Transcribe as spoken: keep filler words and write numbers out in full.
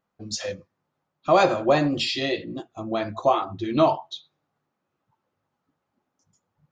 him. However, when Xin and when Quan do not.